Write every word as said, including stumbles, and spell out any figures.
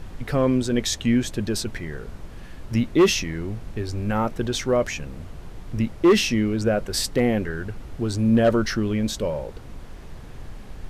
becomes an excuse to disappear. The issue is not the disruption. The issue is that the standard was never truly installed.